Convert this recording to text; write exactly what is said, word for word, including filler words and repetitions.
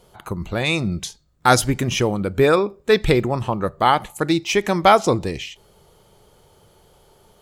complained. As we can show in the bill, they paid one hundred baht for the chicken basil dish.